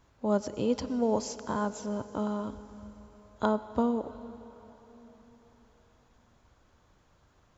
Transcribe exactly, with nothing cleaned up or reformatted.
Was it moves as a, a bow?